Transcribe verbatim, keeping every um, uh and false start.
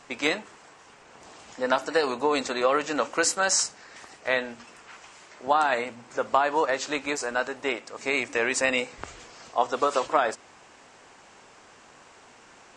begin. Then after that we'll go into the origin of Christmas and why the Bible actually gives another date, okay, if there is any, of the birth of Christ.